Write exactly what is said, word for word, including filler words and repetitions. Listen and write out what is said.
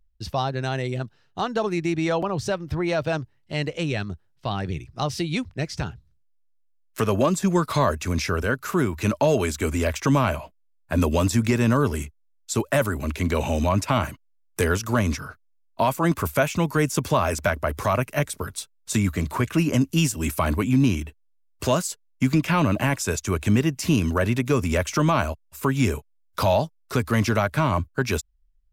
It's five to nine a.m. on W D B O one oh seven point three F M and A M five eighty. I'll see you next time. For the ones who work hard to ensure their crew can always go the extra mile, and the ones who get in early so everyone can go home on time, there's Grainger, offering professional-grade supplies backed by product experts so you can quickly and easily find what you need. Plus, you can count on access to a committed team ready to go the extra mile for you. Call, click Grainger dot com, or just